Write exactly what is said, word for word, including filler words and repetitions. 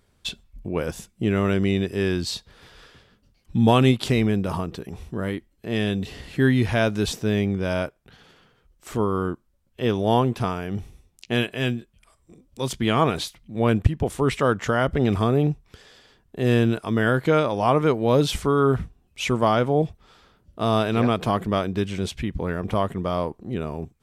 with, you know what I mean, is money came into hunting, right? And here you had this thing that for a long time, and, and let's be honest, when people first started trapping and hunting in America, a lot of it was for survival. Uh, and yeah. I'm not talking about indigenous people here. I'm talking about, you know,